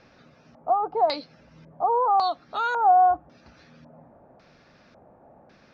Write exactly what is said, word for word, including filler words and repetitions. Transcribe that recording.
Okay. Oh, oh.